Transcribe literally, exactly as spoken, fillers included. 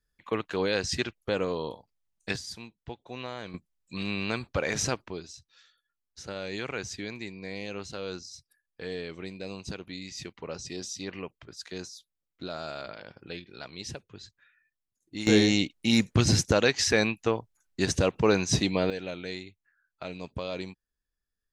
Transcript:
con lo que voy a decir, pero es un poco una, em- una empresa, pues. O sea, ellos reciben dinero, ¿sabes? Eh, brindan un servicio, por así decirlo, pues que es la, la, la misa, pues. Sí, Y, y pues estar exento y estar por encima de la ley al no pagar impuestos